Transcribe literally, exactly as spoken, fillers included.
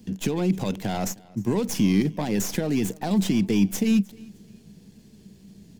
The Joy Podcast, brought to you by Australia's L G B T